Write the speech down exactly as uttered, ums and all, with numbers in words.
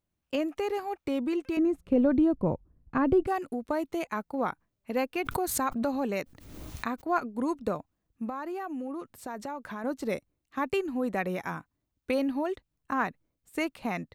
ᱮᱱᱛᱮᱨᱮᱦᱚᱸ table tennis ᱠᱷᱮᱞᱚᱸᱰᱤᱭᱟᱹ ᱠᱚ ᱟᱹᱰᱤᱜᱟᱱ ᱩᱯᱟᱹᱭᱛᱮ ᱟᱠᱚᱣᱟᱜ ᱨᱮᱠᱮᱴ ᱠᱚ ᱥᱟᱵ ᱫᱚᱦᱚ ᱞᱮᱫ, ᱟᱠᱚᱣᱟᱜ ᱜᱨᱩᱯ ᱫᱚ ᱵᱟᱨᱭᱟ ᱢᱩᱲᱩᱫ ᱥᱟᱡᱟᱣ ᱜᱷᱟᱨᱚᱸᱡᱽ ᱨᱮ ᱦᱟᱹᱴᱤᱧ ᱦᱩᱭ ᱫᱟᱲᱮᱭᱟᱜᱼᱟ, ᱯᱮᱱᱦᱳᱞᱰ ᱟᱨ ᱥᱮᱠᱦᱮᱱᱰ ᱾